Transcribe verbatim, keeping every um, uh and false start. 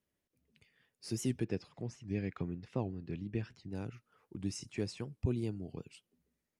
Ceci peut être considéré comme une forme de libertinage ou de situation polyamoureuse.